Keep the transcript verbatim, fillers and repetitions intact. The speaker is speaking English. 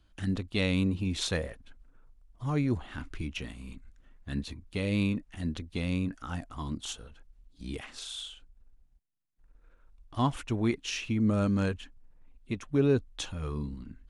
And again he said, "Are you happy, Jane?" And again and again I answered, "Yes." After which he murmured, "It will atone.